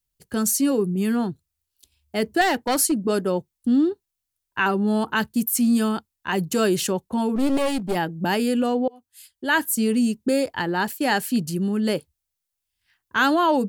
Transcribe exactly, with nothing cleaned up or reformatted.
kan sí òmíràn. Ẹ̀tọ́ ẹ̀kọ́ sì gbọdọ̀ kún àwọn akitiyan àjọ ìṣọ̀kan orílẹ̀-èdè àgbáyé lọ́wọ́ láti rí i pé àlàáfíà fìdí múlẹ̀. Àwọn òbí